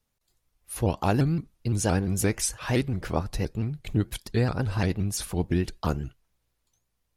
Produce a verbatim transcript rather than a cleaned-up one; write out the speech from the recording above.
Vor allem in seinen sechs Haydn-Quartetten knüpft er an Haydns Vorbild an.